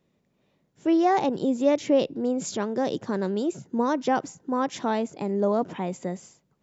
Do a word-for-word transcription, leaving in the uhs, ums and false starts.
freer and easier trade means stronger economies more jobs more choice and lower prices